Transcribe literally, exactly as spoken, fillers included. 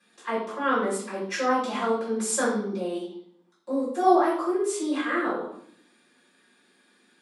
I promised I'd try to help him someday, although I couldn't see how.